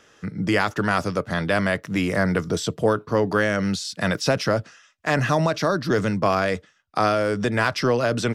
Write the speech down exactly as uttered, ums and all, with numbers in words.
the aftermath of the pandemic, the end of the support programs, and et cetera, and how much are driven by uh, the natural ebbs and